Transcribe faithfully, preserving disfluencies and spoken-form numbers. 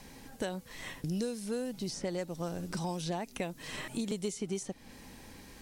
neveu du célèbre Grand Jacques. Il est décédé